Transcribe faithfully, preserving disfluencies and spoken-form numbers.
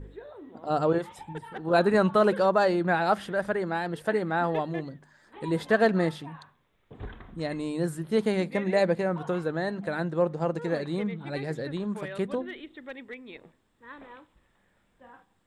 اه او يفتح. وبعدين ينطلق اه بقى، ما يعرفش بقى فارق معاه مش فارق معاه هو عموما. اللي يشتغل ماشي. يعني نزلت لي كده كام لعبه كده من بتوع زمان، كان عندي برضه هارد كده قديم على جهاز قديم فكيته.